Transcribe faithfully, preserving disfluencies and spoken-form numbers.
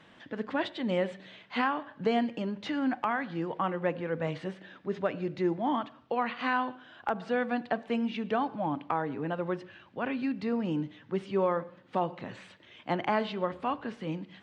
But the question is, how then in tune are you on a regular basis with what you do want, or how observant of things you don't want are you? In other words, what are you doing with your focus? And as you are focusing,